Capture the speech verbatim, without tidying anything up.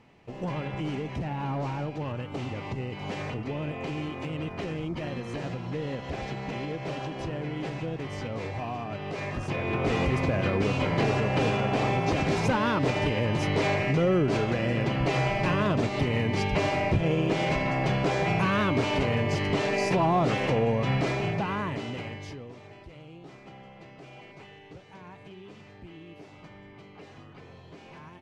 I wanna eat a cow, I don't wanna eat a pig. I wanna eat anything that has ever lived. I should be a vegetarian, but it's so hard, 'cause everything is better with a little bit of on. I'm against murdering, I'm against pain, I'm against slaughter for financial gain. But I eat beef.